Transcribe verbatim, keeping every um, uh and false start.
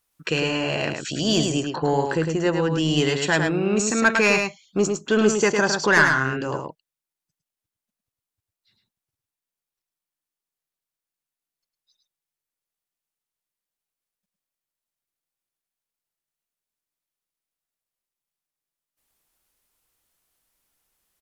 che fisico, che ti devo dire, cioè mi sembra che mi- tu mi stia trascurando.